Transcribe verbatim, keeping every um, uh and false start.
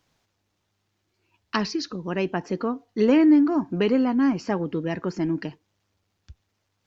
Asisko goraipatzeko, lehenengo bere lana ezagutu beharko zenuke.